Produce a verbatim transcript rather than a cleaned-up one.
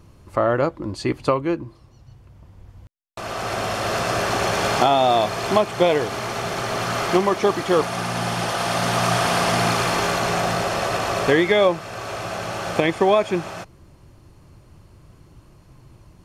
fire it up and see if it's all good. Ah, uh, much better. No more chirpy chirp. There you go. Thanks for watching.